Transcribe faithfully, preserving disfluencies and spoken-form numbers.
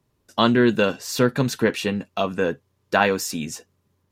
under the circumscription of the diocese.